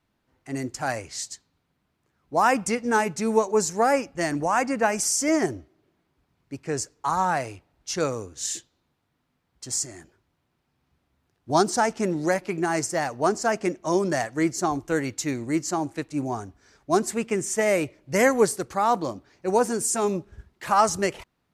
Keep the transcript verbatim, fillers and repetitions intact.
and enticed. Why didn't I do what was right then? Why did I sin? Because I chose to sin. Once I can recognize that, once I can own that, read Psalm thirty-two, read Psalm fifty-one. Once we can say, there was the problem. It wasn't some cosmic